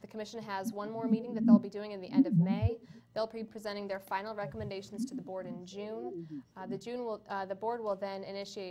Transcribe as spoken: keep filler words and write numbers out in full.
The Commission has one more meeting that they'll be doing in the end of May. They'll be presenting their final recommendations to the Board in June. Uh, the, June will, uh, the Board will then initiate